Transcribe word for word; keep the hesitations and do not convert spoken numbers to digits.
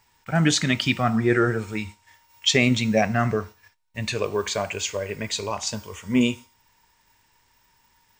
But I'm just going to keep on reiteratively changing that number until it works out just right. It makes it a lot simpler for me.